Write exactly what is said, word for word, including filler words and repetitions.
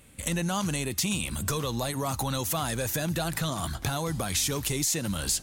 And to nominate a team, go to light rock one oh five f m dot com, powered by Showcase Cinemas.